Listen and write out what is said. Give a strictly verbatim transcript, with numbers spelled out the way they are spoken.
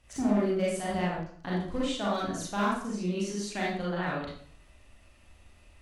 Slowly they set out, and pushed on as fast as Eunice's strength allowed.